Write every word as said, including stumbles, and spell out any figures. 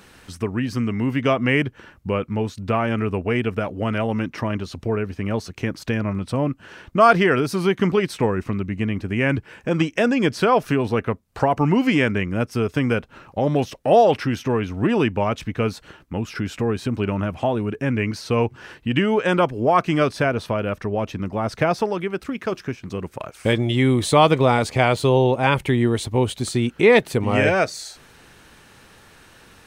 is the reason the movie got made, but most die under the weight of that one element trying to support everything else that can't stand on its own. Not here. This is a complete story from the beginning to the end, and the ending itself feels like a proper movie ending. That's a thing that almost all true stories really botch, because most true stories simply don't have Hollywood endings, so you do end up walking out satisfied after watching The Glass Castle. I'll give it three couch cushions out of five. And you saw The Glass Castle after you were supposed to see It, am I? Yes.